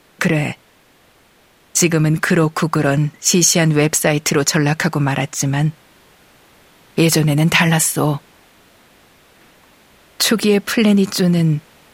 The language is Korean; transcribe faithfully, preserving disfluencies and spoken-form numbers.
그래. 지금은 그로구글은 시시한 웹사이트로 전락하고 말았지만 예전에는 달랐어. 초기의 플래닛존은